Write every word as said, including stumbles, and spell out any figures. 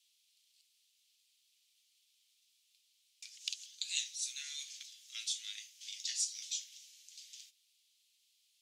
Okay, so now onto my V H S collection.